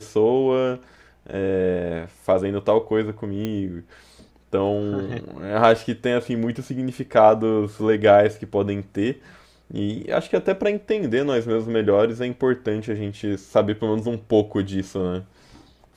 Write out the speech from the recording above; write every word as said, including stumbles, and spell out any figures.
pessoa é, fazendo tal coisa comigo. Então, eu acho que tem assim muitos significados legais que podem ter. E acho que até para entender nós mesmos melhores é importante a gente saber pelo menos um pouco disso, né?